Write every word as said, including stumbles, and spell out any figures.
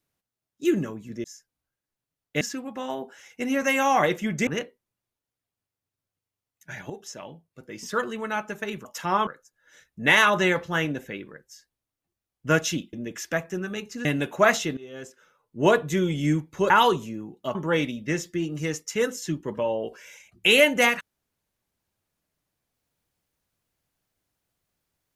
You know you did in the Super Bowl, and here they are. If you did it, I hope so, but they certainly were not the favorite. Tom, now they are playing the favorites, the Chiefs, and expecting to make two. And the question is, what do you put value of Brady, this being his tenth Super Bowl, and that